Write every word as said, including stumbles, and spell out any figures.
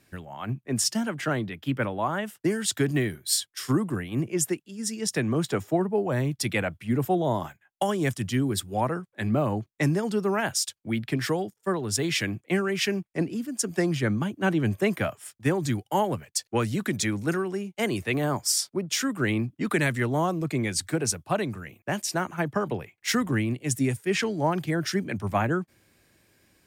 your lawn. Instead of trying to keep it alive, there's good news. TruGreen is the easiest and most affordable way to get a beautiful lawn. All you have to do is water and mow, and they'll do the rest. Weed control, fertilization, aeration, and even some things you might not even think of. They'll do all of it, while you can do literally anything else. With TruGreen, you can have your lawn looking as good as a putting green. That's not hyperbole. TruGreen is the official lawn care treatment provider